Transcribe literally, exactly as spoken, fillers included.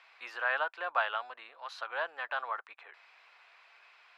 इस्रायेलांतल्या बायलां मदीं हो सगळ्यांत नेटान वाडपी खेळ.